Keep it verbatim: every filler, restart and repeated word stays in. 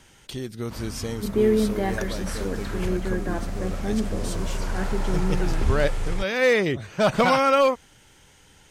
kids go to the same school. Siberian so daggers and swords were later adopted by Hannibal, which Carthaginians. Brett, like, hey, come on over.